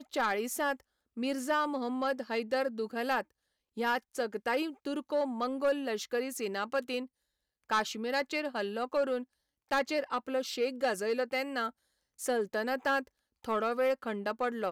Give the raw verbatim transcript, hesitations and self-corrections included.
चाळीसांत मिर्झा मुहंमद हैदर दुघलात ह्या चगताई तुर्को मंगोल लश्करी सेनापतीन काश्मीराचेर हल्लो करून ताचेर आपलो शेक गाजयलो तेन्ना सल्तनतांत थोडो वेळ खंड पडलो.